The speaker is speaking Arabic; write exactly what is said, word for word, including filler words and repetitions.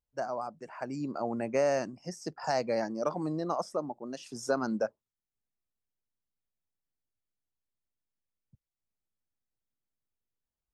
ده او عبد الحليم او نجاة نحس بحاجة، يعني رغم اننا اصلا ما كناش في الزمن ده.